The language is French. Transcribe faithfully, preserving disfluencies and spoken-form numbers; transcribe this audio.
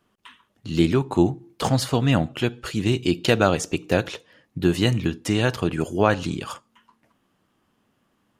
Les locaux, transformés en club privé et cabaret-spectacle, deviennent le Théâtre du Roi Lyre.